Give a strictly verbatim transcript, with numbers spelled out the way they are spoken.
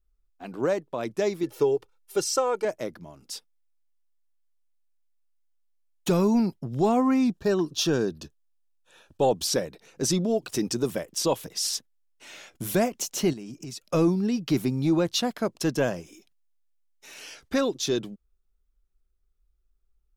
and read by David Thorpe for Saga Egmont. "Don't worry, Pilchard," Bob said as he walked into the vet's office. "Vet Tilly is only giving you a checkup today." Pilchard